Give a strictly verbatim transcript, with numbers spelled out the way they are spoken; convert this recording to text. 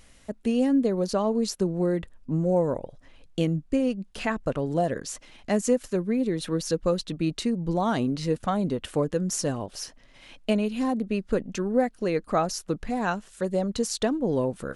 At the end there was always the word moral in big capital letters, as if the readers were supposed to be too blind to find it for themselves. And it had to be put directly across the path for them to stumble over.